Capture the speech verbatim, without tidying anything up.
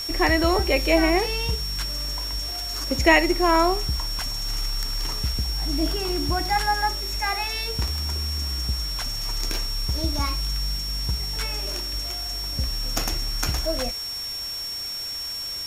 दिखाने दो क्या क्या है। पिचकारी दिखाओ। देखिए बोतल वाला पिचकारी। हो गया।